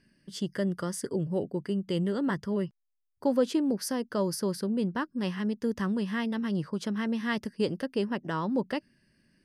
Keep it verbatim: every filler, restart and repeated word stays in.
Chỉ cần có sự ủng hộ của kinh tế nữa mà thôi. Cùng với chuyên mục soi cầu xổ số miền Bắc ngày hai mươi tư tháng mười hai năm hai nghìn không trăm hai mươi hai thực hiện các kế hoạch đó một cách